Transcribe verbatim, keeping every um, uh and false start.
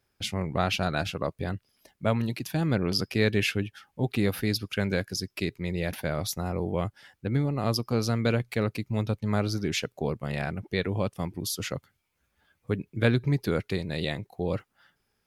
vásárlás alapján. Bár mondjuk itt felmerül az a kérdés, hogy oké, okay, a Facebook rendelkezik két milliárd felhasználóval, de mi van azokkal az emberekkel, akik mondhatni már az idősebb korban járnak, például hatvan pluszosak? Hogy velük mi történne ilyenkor?